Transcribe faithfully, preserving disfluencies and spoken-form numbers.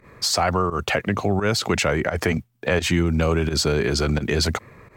cyber or technical risk, which I, I think, as you noted, is a is an is a